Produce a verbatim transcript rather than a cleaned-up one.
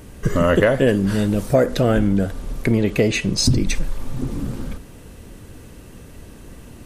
Okay. and, and a part-time uh, communications teacher.